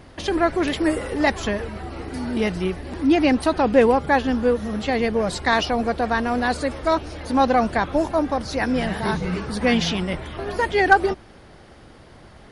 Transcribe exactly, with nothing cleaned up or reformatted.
W zeszłym roku żeśmy lepsze jedli. Nie wiem, co to było, w każdym razie było z kaszą gotowaną na sypko, z modrą kapuchą, porcja mięcha z gęsiny. Znaczy robię